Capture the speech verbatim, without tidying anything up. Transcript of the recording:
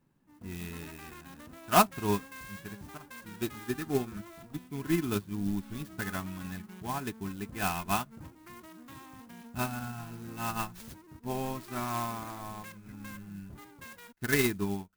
E, tra l'altro interessante, vedevo, ho visto un reel su, su Instagram nel quale collegava uh, la sposa, mh, credo